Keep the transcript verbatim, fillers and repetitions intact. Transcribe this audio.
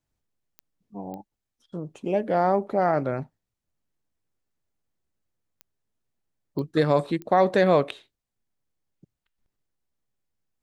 Nossa, que legal, cara. O T-Rock, qual o T-Rock?